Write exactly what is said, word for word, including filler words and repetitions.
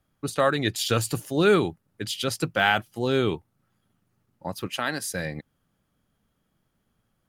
was starting. It's just a flu. It's just a bad flu. Well, that's what China's saying.